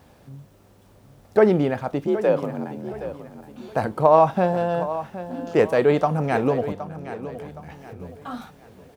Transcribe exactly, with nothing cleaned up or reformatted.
ก็ยินดีนะครับที่พี่เจอคนคนนั้นแต่ก็เสียใจด้วยที่ต้องทำงานร่วมกับคนต้องทำงานร่วมกัน